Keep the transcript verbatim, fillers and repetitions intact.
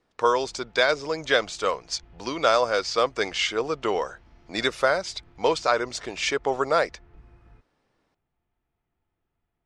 Pearls to dazzling gemstones, Blue Nile has something she'll adore. Need it fast? Most items can ship overnight.